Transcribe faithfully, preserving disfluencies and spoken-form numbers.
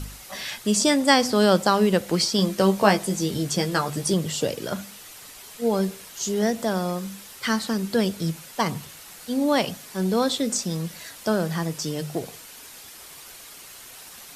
你现在所有遭遇的不幸都怪自己以前脑子进水了。我觉得他算对一半，因为很多事情都有它的结果。